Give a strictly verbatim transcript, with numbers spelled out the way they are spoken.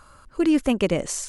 Who do you think it is?